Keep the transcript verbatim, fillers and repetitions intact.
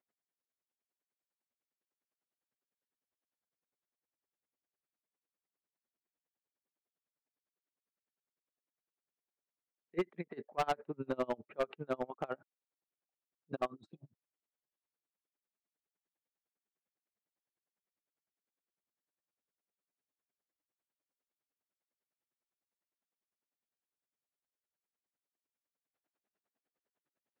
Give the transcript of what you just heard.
T trinta e quatro, não. Pior que não, cara. Não, não sei.